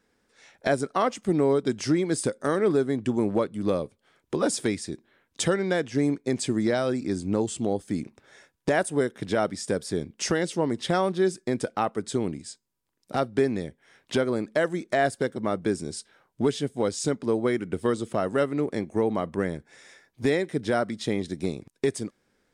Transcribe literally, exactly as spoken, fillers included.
As an entrepreneur, the dream is to earn a living doing what you love. But let's face it, turning that dream into reality is no small feat. That's where Kajabi steps in, transforming challenges into opportunities. I've been there, juggling every aspect of my business, wishing for a simpler way to diversify revenue and grow my brand. Then Kajabi changed the game. It's an